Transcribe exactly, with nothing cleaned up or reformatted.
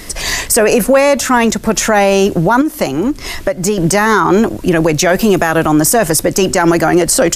So if we're trying to portray one thing, but deep down, you know, we're joking about it on the surface, but deep down we're going, it's so